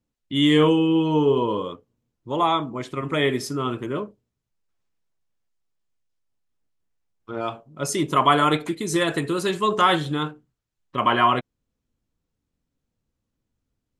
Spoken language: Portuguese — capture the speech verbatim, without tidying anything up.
E eu vou lá mostrando pra ele, ensinando, entendeu? É. Assim, trabalha a hora que tu quiser, tem todas as vantagens, né? Trabalhar a hora.